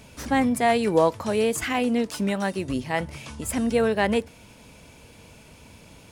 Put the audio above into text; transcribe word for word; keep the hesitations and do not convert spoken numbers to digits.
품환자의 워커의 사인을 규명하기 위한 이 삼 개월간의